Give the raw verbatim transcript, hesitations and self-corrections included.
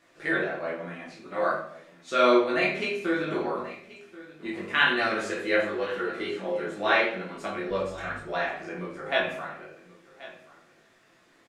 appear that way when they answer the door. So when they peek through the door, you can kind of notice if you ever look through a peek hole, there's light, and then when somebody looks, it turns black because they move their head in front of it.